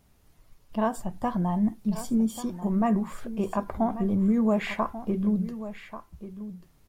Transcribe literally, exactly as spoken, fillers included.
Grâce à Tarnan, il s'initie au Malouf et apprend les Muwashsha et l'Oud.